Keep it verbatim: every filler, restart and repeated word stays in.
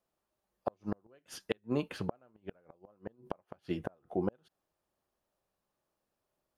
Els noruecs ètnics van emigrar gradualment per facilitar el comerç i la indústria.